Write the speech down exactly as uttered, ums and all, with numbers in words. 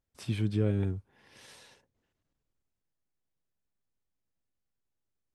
Si je dirais même.